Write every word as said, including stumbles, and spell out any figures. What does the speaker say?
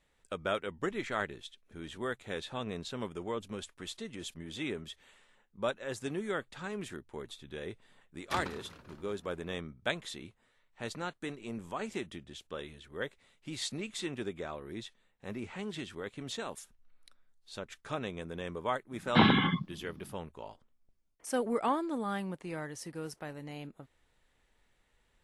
about a British artist whose work has hung in some of the world's most prestigious museums. But as the New York Times reports today, the artist, who goes by the name Banksy, has not been invited to display his work. He sneaks into the galleries, and he hangs his work himself. Such cunning in the name of art, we felt, deserved a phone call. So we're on the line with the artist who goes by the name of